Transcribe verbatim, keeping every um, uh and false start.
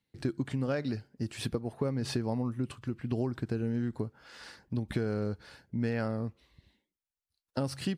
aucune règle et tu sais pas pourquoi, mais c'est vraiment le truc le plus drôle que t'as jamais vu, quoi. Donc, euh, mais un, un script